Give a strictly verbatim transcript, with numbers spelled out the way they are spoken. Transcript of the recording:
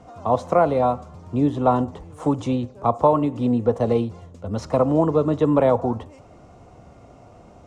አውስትራሊያ፣ ኒውዚላንድ፣ ፉጂ፣ ፓፑዋ ኒው ጊኒ በተለይ በመስከረም ወር በመጀመሪያው እሁድ